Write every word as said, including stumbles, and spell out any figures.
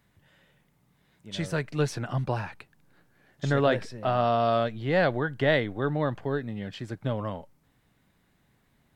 You know, she's like, listen, I'm black. And they're like, listen. uh, yeah, we're gay. We're more important than you. And she's like, no, no.